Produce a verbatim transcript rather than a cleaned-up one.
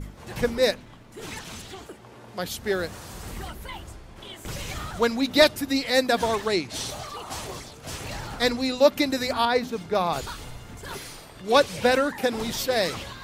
commit my spirit. When we get to the end of our race and we look into the eyes of God, what better can we say